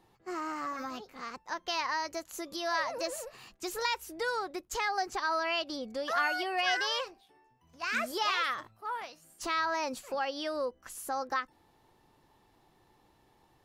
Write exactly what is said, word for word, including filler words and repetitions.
Oh my god. Okay, uh, just Sugiwa, just just let's do the challenge already. Do oh, are you ready? Yes, yeah. Yes, of course. Challenge for you, Solgak.